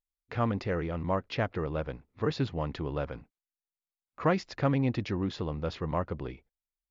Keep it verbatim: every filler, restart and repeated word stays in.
Commentary on Mark chapter eleven, verses one to eleven. Christ's coming into Jerusalem thus remarkably.